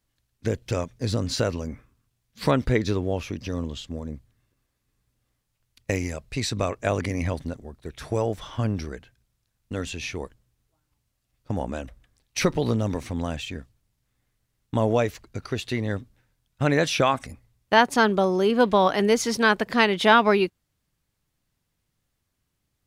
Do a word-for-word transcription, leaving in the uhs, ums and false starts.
that uh, is unsettling. Front page of the Wall Street Journal this morning. A uh, piece about Allegheny Health Network. They're twelve hundred nurses short. Come on, man. Triple the number from last year. My wife, uh, Christine here, honey, that's shocking. That's unbelievable. And this is not the kind of job where you